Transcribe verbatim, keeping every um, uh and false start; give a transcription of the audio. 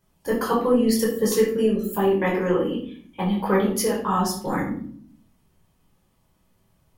The couple used to physically fight regularly, and according to Osbourne.